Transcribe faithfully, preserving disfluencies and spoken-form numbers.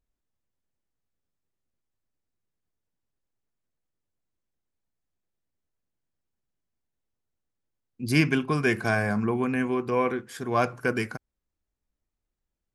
जी बिल्कुल देखा है हम लोगों ने वो दौर शुरुआत का देखा।